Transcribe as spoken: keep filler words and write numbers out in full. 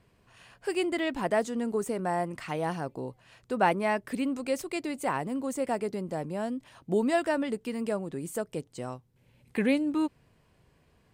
흑인들을 받아주는 곳에만 가야 하고 또 만약 그린북에 소개되지 않은 곳에 가게 된다면 모멸감을 느끼는 경우도 있었겠죠. 그린북